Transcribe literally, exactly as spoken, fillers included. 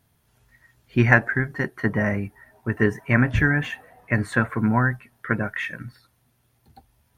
He had proved it today with his amateurish and sophomoric productions.